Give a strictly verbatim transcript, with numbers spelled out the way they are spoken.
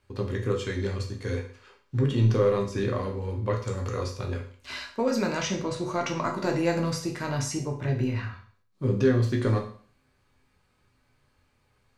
potom prikročili k diagnostike buď intolerancii alebo bakteriálneho prerastania. Povedzme našim poslucháčom, ako tá diagnostika na SIBO prebieha. Diagnostika na